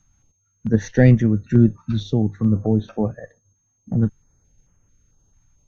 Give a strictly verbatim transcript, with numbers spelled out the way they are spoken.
The stranger withdrew the sword from the boy's forehead, and the